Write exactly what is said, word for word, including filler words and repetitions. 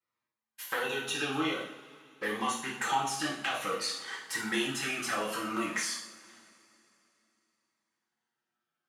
Further to the rear, there must be constant efforts to maintain telephone links.